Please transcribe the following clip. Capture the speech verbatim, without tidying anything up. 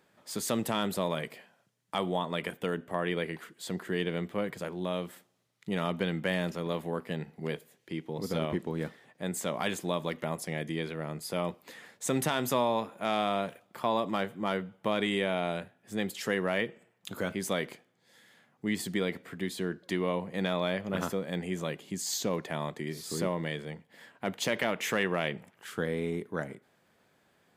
So sometimes I'll like, I want like a third party, like a, some creative input, because I love, you know, I've been in bands. I love working with people. With so, other people, yeah. And so I just love like bouncing ideas around. So sometimes I'll uh, call up my my buddy. Uh, his name's Trey Wright. Okay. He's like, we used to be like a producer duo in L A when uh-huh. I still, and he's like, he's so talented. He's Sweet. so amazing. I check out Trey Wright. Trey Wright.